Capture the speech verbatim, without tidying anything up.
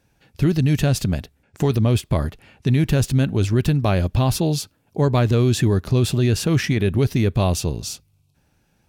Through the New Testament, for the most part, the New Testament was written by apostles or by those who were closely associated with the apostles.